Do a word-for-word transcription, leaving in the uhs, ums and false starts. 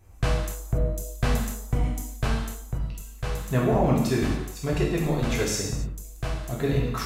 Now what I want to do to make it a bit more interesting, I'm going to increase